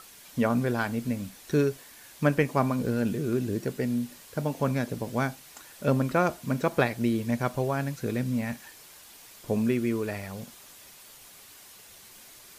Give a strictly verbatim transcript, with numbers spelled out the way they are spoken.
ย้อนเวลานิดนึงคือมันเป็นความบังเอิญหรือหรือจะเป็นถ้าบางคนอาจจะบอกว่าเออมันก็มันก็แปลกดีนะครับเพราะว่าหนังสือเล่มนี้ผมรีวิวแล้ว